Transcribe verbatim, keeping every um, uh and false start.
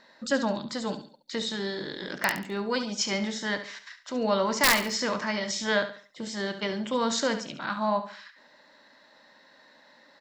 这种这种就是感觉。我以前就是住我楼下一个室友，他也是就是给人做设计嘛，然后